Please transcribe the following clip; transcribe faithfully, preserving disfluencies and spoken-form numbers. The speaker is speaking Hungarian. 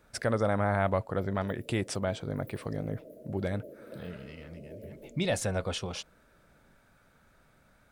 Ez kell az en em há há-ba, akkor azért már két szobás azért meg ki fog jönni Budán. Igen, igen, igen. Mi lesz ennek a sors?